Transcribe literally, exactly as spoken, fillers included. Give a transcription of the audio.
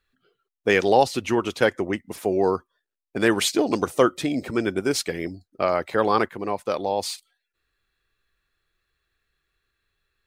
They had lost to Georgia Tech the week before, and they were still number thirteen coming into this game. Uh, Carolina coming off that loss.